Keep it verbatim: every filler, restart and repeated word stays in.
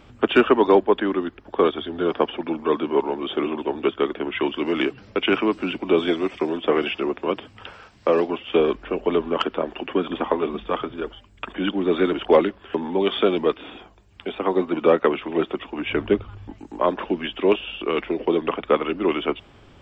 რაც შეეხება გაუპატიურებით ბუქარესტის იმდენად აბსურდულ ბრალდებარ, რომელზეც რეზოლუტა უნდა გაკეთება შეუძლებელია. რაც შეეხება ფიზიკურ დაზიანებებს, რომელიც აღენიშნებათ მათ, როგორც ჩვენ ყველამ ნახეთ ამ თხუთმეტ წლის ახალგაზრდას სახელი აქვს ფიზიკური დაზიანების კვალი. მოგეხსენებათ ეს ახალგაზრდები დააკავეს ჟურნალისტთა ჩხუბის შემდეგ. ამ ჩხუბის დროს ჩვენ ყველამ ნახეთ კადრები, როდესაც